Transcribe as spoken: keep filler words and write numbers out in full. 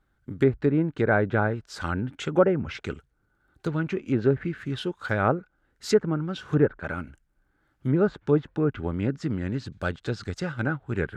بہترین کرایہ جاے ژھانڈٕنۍ چھِ گۄڈے مشکل، تہٕ وۄنۍ چھُ اضٲفی فیسُک خیال ستمن منز ہُرٮ۪ر کران۔ مےٚ ٲس پٔزۍ پٲٹھۍ وۄمید ز میٲنس بجٹس گژھِ ہنا ہُرٮ۪ر۔